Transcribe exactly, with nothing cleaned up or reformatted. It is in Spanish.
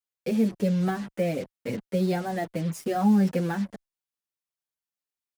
es el que más te, te, te llama la atención o el que más